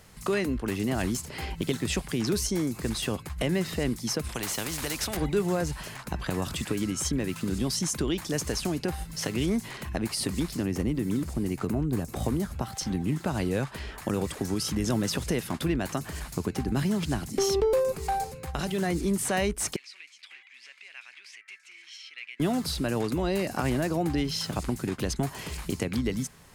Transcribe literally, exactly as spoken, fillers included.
Cohen pour les généralistes et quelques surprises aussi, comme sur M F M qui s'offre les services d'Alexandre Devoise. Après avoir tutoyé les cimes avec une audience historique, la station étoffe sa grille avec celui qui dans les années deux mille prenait les commandes de la première partie de Nulle part ailleurs. On le retrouve aussi désormais sur T F un tous les matins aux côtés de Marie-Ange Nardi. Radio neuf Insights. Quels sont les titres les plus zappés à la radio cet été ? La gagnante malheureusement est Ariana Grande. Rappelons que le classement établit la liste